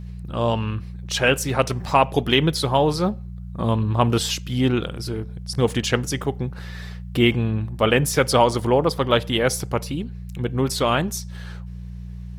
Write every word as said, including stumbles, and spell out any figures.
Ähm, Chelsea hatte ein paar Probleme zu Hause, ähm, haben das Spiel, also jetzt nur auf die Champions League gucken, gegen Valencia zu Hause verloren. Das war gleich die erste Partie mit null zu eins.